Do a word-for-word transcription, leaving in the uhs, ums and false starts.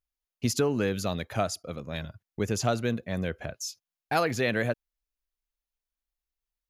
He still lives on the cusp of Atlanta with his husband and their pets. Alexandra has